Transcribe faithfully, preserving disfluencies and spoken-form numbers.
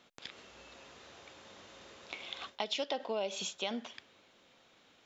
А что такое ассистент?